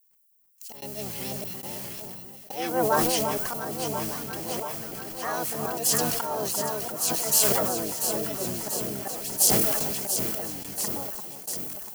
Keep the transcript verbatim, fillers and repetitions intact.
Standing hand in hand, they were watching the approaching light, how from distant poles slowly